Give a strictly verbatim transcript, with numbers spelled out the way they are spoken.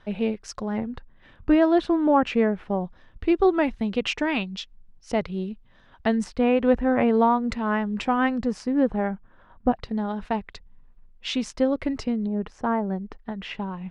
he exclaimed. "Be a little more cheerful. People may think it strange," said he, and stayed with her a long time, trying to soothe her, but to no effect. She still continued silent and shy.